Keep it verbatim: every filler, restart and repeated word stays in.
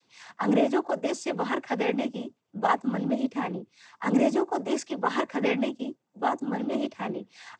अंग्रेजों को देश से बाहर खदेड़ने की बात मन में ही ठानी अंग्रेजों को देश के बाहर खदेड़ने की बात मन में ही ठानी